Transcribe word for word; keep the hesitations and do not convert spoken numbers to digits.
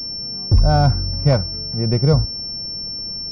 खैर ये देख रहे हो